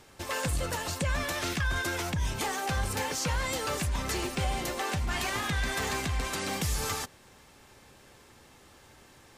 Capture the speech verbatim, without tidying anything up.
После дождя я возвращаюсь, теперь любовь моя.